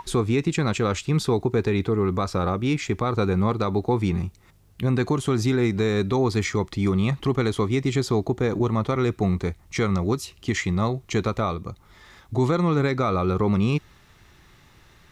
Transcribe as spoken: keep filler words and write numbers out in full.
sovietice în același timp să ocupe teritoriul Basarabiei și partea de nord a Bucovinei. În decursul zilei de douăzeci și opt iunie, trupele sovietice să ocupe următoarele puncte: Cernăuți, Chișinău, Cetatea Albă. Guvernul regal al României